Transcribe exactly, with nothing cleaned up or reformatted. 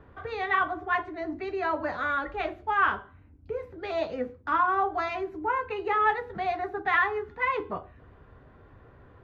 And I was watching this video with um K Swap. This man is always working, y'all. This man is about his paper.